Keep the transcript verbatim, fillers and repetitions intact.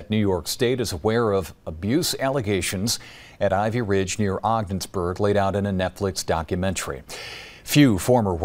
New York State is aware of abuse allegations at Ivy Ridge near Ogdensburg laid out in a Netflix documentary. Few former